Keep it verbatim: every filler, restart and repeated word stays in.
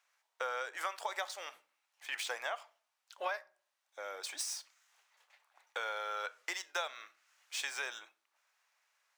Euh, U vingt-trois garçons, Philippe Steiner. Ouais. Euh, Suisse. Euh, Elite Dame, chez elle,